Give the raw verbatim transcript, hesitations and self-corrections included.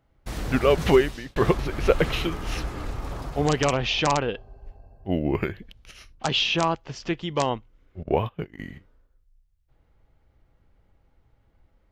Do not blame me for Jose's actions. Oh my god, I shot it. What? I shot the sticky bomb. Why?